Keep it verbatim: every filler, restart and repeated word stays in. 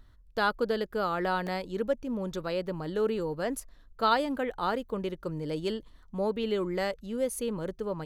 தாக்குதலுக்கு ஆளான இருபத்தி மூன்று வயது மல்லோரி ஓவன்ஸ், காயங்கள் ஆறிக்கொண்டிருக்கும் நிலையில் மோபிலிலுள்ள யுஎஸ்ஏ மருத்துவமனையில்